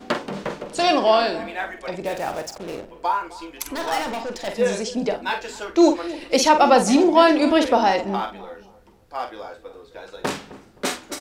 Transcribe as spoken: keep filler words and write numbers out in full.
Zu den Rollen, erwidert der Arbeitskollege. Nach einer Woche treffen sie sich wieder. Du, ich habe aber sieben Rollen übrig behalten.